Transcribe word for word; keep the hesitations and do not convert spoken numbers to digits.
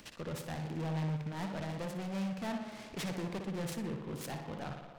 korosztály jelenik meg a rendezvényeinken, és hát őket ugye a szülők hozzák oda.